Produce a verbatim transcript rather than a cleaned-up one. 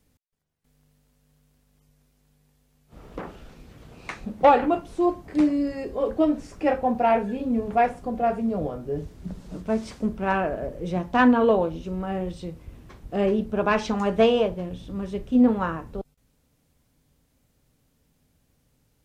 Olha, uma pessoa que, quando se quer comprar vinho, vai-se comprar vinho onde? Vai-se comprar, já está na loja, mas aí para baixo são adegas, mas aqui não há.